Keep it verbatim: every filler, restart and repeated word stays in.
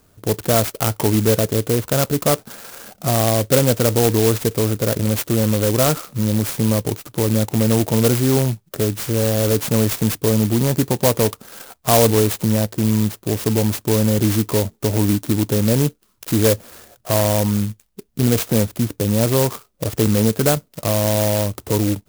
podcast Ako vyberať é té efka napríklad. A pre mňa teda bolo dôležité to, že teda investujem v eurách, nemusím podstupovať nejakú menovú konverziu, keďže väčšinou je s tým spojený buď nejaký poplatok, alebo je s tým nejakým spôsobom spojené riziko toho výkyvu tej meny. Čiže um, investujem v tých peniazoch, v tej mene teda, uh, ktorú